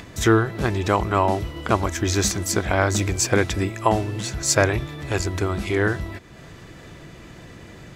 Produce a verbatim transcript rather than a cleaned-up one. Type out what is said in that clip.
and you don't know how much resistance it has, you can set it to the ohms setting as I'm doing here.